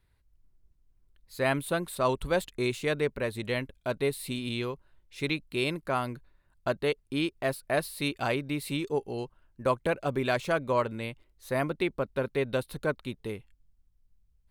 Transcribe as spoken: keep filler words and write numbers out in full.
Samsung southwest Asia ਦੇ president ਅਤੇ CEO ਸ਼੍ਰੀ ਕੇਨ ਕਾਂਗ ਅਤੇ ਈਐੱਸਐੱਸਸੀਆਈ ਦੀ ਸੀਓਓ ਡਾ ਅਭਿਲਾਸ਼ਾ ਗੌਡ ਨੇ ਸਹਿਮਤੀ ਪੱਤਰ ਤੇ ਦਸਤਖਤ ਕੀਤੇ।